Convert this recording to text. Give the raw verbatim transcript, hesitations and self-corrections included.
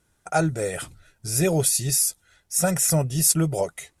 Albert, zéro six, cinq cent dix Le Broc